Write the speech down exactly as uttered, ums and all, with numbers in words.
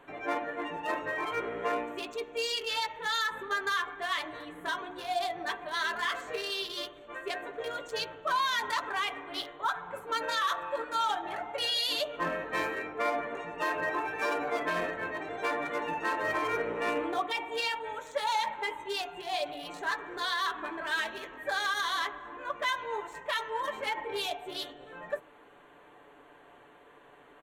Все четыре космонавта, несомненно, хороши. Сердцу ключик подобрать бы, ох, космонавту номер три. Много девушек на свете, лишь одна понравится. Ну кому ж, кому же третий?